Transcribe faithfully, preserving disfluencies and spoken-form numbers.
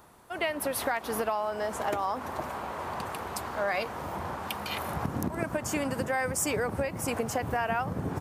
No dents or scratches at all in this at all. All right. We're gonna put you into the driver's seat real quick so you can check that out.